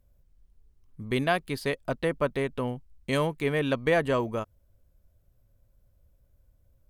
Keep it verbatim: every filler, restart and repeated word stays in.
ਬਿਨਾਂ ਕਿਸੇ ਅਤੇ-ਪਤੇ ਤੋਂ ਇਉਂ ਕਿਵੇਂ ਲੱਭਿਆ ਜਾਊਗਾ?.